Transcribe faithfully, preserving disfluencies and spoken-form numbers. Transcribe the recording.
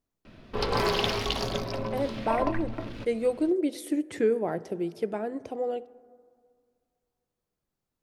Evet, ben ya, yoganın bir sürü türü var tabii ki. Ben tam olarak